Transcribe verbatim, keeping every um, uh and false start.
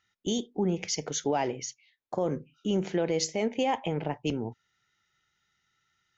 y unisexuales, con inflorescencia en racimo.